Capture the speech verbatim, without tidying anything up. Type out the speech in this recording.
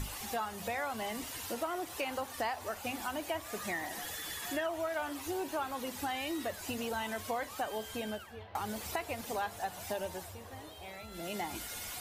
John Barrowman was on the Scandal set working on a guest appearance. No word on who John will be playing, but T V Line reports that we'll see him appear on the second to last episode of the season, airing May ninth.